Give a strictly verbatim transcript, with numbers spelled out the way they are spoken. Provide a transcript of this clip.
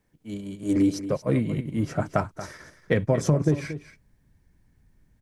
y, y listo, y, y ya está. Eh, por suerte,